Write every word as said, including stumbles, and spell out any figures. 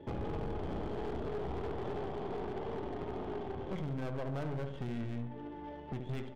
Je vais avoir mal là, c'est...